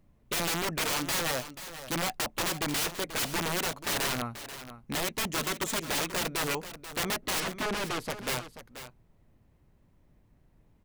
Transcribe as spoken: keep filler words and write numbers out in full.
ਇਹ ਮੈਨੂੰ ਡਰਾਉਂਦਾ ਹੈ ਕਿ ਮੈਂ ਆਪਣੇ ਦਿਮਾਗ ਤੇ ਕਾਬੂ ਨਹੀਂ ਰੱਖ ਪਾ ਰਿਹਾ ਹਾਂ। ਨਹੀਂ ਤਾਂ ਜਦੋਂ ਤੁਸੀਂ ਗੱਲ ਕਰਦੇ ਹੋ ਤਾਂ ਮੈਂ ਧਿਆਨ ਕਿਉਂ ਨਹੀਂ ਦੇ ਸਕਦਾ।